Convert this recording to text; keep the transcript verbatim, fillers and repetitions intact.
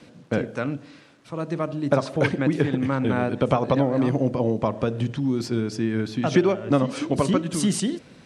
titeln. För att det var lite Alors, svårt med oui, filmen. Euh, pardon, pardon mais on, on parle pas du tout. C'est, c'est suédois. Non, non, on parle si, pas du tout. Si, si.